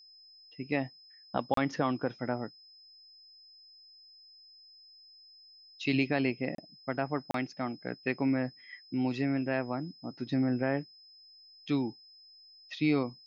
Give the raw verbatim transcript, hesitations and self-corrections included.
ठीक है, अब पॉइंट्स काउंट कर फटाफट। चिली का लेके फटाफट पॉइंट्स काउंट कर। तेरे को मैं मुझे मिल रहा है वन और तुझे मिल रहा है टू। थ्री हो